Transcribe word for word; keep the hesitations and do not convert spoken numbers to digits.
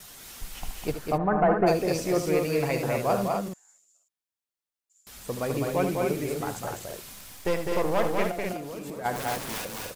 If someone typing S E O training in Hyderabad, so by default you use this match by site. Then for what kind of keywords you add that?